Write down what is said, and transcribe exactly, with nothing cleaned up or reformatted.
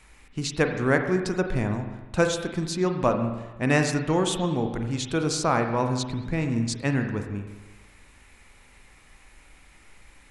He stepped directly to the panel, touched the concealed button, and as the door swung open, he stood aside while his companions entered with me.